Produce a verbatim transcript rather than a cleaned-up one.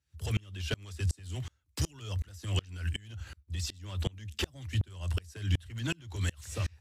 première des Chamois cette saison, pour l'heure placée en Régional un. Décision attendue quarante-huit heures après celle du tribunal de commerce.